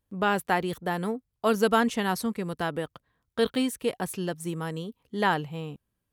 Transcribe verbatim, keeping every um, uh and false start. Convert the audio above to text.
بعض تاریخ دانوں اور زبان شناسوں کے مطابق قرقیز کے اصل لفظی معنی لعل ہیں ۔